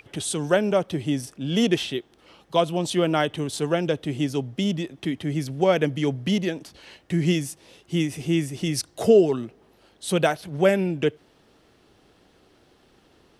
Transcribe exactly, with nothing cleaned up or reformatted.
to surrender to his leadership. God wants you and I to surrender to his obedient, to, to his word and be obedient to his, his, his, his call, so that when the